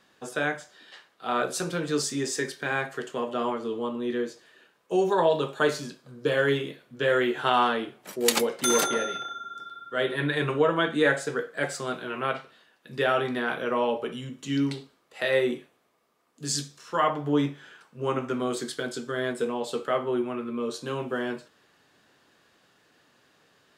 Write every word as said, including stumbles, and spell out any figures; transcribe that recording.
tax. Uh, sometimes you'll see a six pack for twelve dollars with one liters. Overall, the price is very, very high for what you are getting, right? And, and the water might be excellent, and I'm not doubting that at all, but you do pay. This is probably one of the most expensive brands and also probably one of the most known brands.